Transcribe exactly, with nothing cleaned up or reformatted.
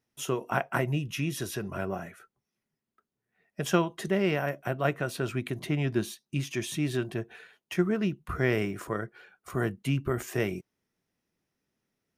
So I, I need Jesus in my life. And so today I, I'd like us, as we continue this Easter season, to to really pray for for a deeper faith